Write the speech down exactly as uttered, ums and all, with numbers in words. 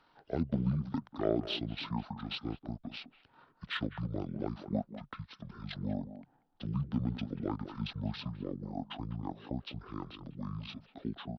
I believe that God sent us here for just that purpose. It shall be my life work to teach them His word, to lead them into the light of His mercy while we are training our hearts and hands in the ways of culture